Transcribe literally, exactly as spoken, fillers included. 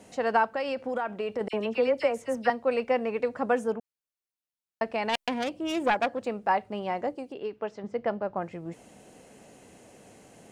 शरद, आपका ये पूरा अपडेट देने के लिए। तो एक्सिस बैंक को लेकर नेगेटिव खबर जरूर कहना है कि ज्यादा कुछ इम्पैक्ट नहीं आएगा क्योंकि एक परसेंट से कम का कॉन्ट्रीब्यूशन